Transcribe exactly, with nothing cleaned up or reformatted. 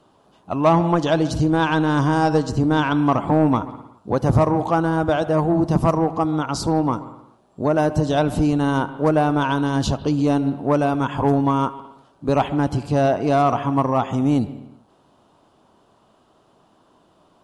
اللهم اجعل اجتماعنا هذا اجتماعا مرحوما وتفرقنا بعده تفرقا معصوما، ولا تجعل فينا ولا معنا شقيا ولا محروما برحمتك يا أرحم الراحمين.